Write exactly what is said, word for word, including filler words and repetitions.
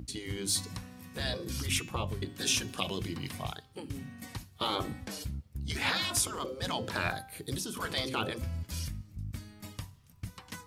used, then we should probably, this should probably be fine. Mm-hmm. Um, you have sort of a middle pack, and this is where things got in.